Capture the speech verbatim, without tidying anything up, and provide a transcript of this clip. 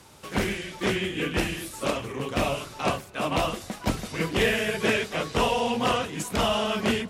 Крытые лица, в руках автомат. Мы в небе, как дома, и с нами